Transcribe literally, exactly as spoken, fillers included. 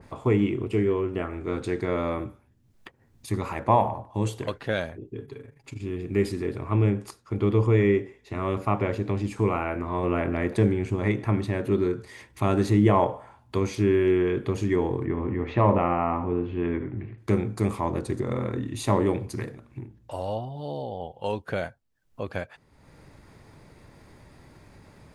会议，我就有两个这个这个海报 poster，OK，对对对，就是类似这种，他们很多都会想要发表一些东西出来，然后来来证明说，嘿，他们现在做的发的这些药都是都是有有有效的啊，或者是更更好的这个效用之类的。嗯，哦，OK，OK，